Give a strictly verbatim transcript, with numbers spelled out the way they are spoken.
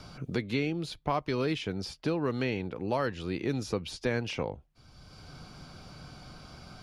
the game's population still remained largely insubstantial.